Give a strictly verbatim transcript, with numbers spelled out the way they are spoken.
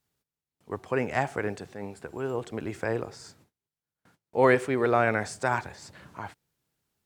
We're putting effort into things that will ultimately fail us. Or if we rely on our status, our